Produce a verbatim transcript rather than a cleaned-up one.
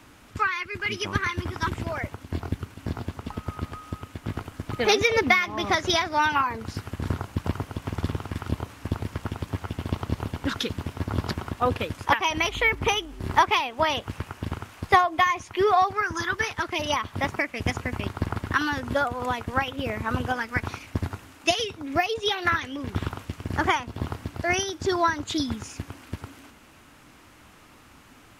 Everybody get behind me because I'm short. Pig's in the back long. Because he has long arms. Okay. Okay. Stop. Okay, make sure Pig. Okay, wait. So, guys, scoot over a little bit. Okay, yeah, that's perfect. That's perfect. I'm gonna go like right here. I'm gonna go like right. They raise the oh nine. Move. Okay. Three, two, one, cheese.